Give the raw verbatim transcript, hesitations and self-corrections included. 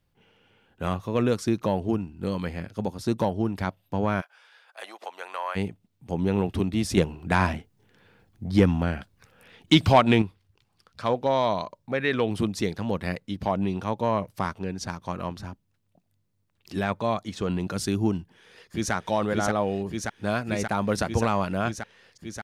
เนาะเขาก็เลือกซื้อกองหุ้นนึกออกไหมฮะเขาบอกเขาซื้อกองหุ้นครับเพราะว่าอายุผมยังน้อยผมยังลงทุนที่เสี่ยงได้เยี่ยมมากอีกพอร์ตนึงเขาก็ไม่ได้ลงทุนเสี่ยงทั้งหมดฮะอีกพอร์ตนึงเขาก็ฝากเงินสหกรณ์ออมทรัพย์แล้วก็อีกส่วนหนึ่งก็ซื้อหุ้นคือสหกรณ์เวลาเรานะในตามบริษัทพวกเราอ่ะนะ